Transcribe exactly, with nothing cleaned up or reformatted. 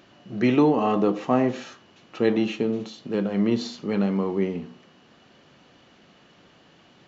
Below are the five traditions that I miss when I'm away.